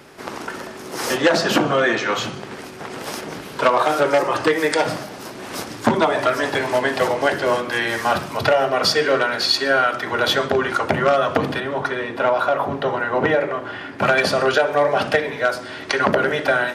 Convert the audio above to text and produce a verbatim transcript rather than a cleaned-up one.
Elías es uno de ellos, trabajando en normas técnicas, fundamentalmente en un momento como este, donde mostraba Marcelo la necesidad de articulación público-privada, pues tenemos que trabajar junto con el gobierno para desarrollar normas técnicas que nos permitan